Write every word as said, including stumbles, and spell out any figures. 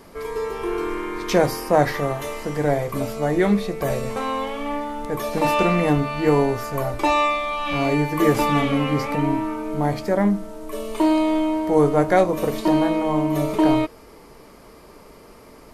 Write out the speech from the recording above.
Сейчас Саша сыграет на своем ситаре. Этот инструмент делался известным индийским мастером по заказу профессионального музыканта.